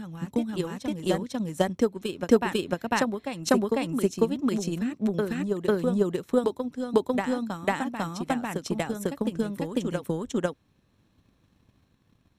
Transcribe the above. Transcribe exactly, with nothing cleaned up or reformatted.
hàng hóa cung yếu cho người dân cho người dân. Thưa quý vị và các bạn, vị và các bạn trong bối cảnh trong bối cảnh dịch Covid mười chín bùng phát ở nhiều địa phương, nhiều địa phương Bộ Công Thương Bộ Công Thương đã có văn bản chỉ đạo Sở Công Thương các tỉnh thành phố chủ động